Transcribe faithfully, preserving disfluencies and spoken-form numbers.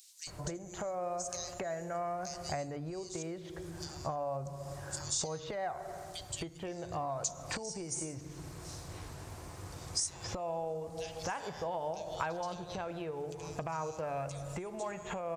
printer, scanner, and U-disk uh, for share between uh, two P Cs. So that is all I want to tell you about the dual monitor